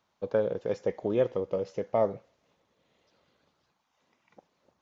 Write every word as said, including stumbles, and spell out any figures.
no te- esté cubierto todo este pago.